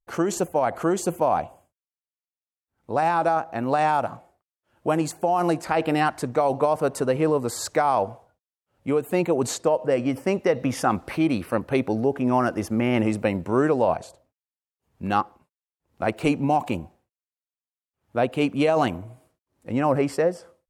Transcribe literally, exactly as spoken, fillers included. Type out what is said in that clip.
crucify, crucify. Louder and louder. When he's finally taken out to Golgotha, to the hill of the skull, you would think it would stop there. You'd think there'd be some pity from people looking on at this man who's been brutalised. No. They keep mocking. They keep yelling. And you know what he says?